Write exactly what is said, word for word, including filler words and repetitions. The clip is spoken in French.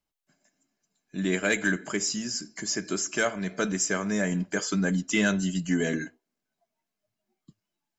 Les règles précisent que cet Oscar n'est pas décerné à une personnalité individuelle.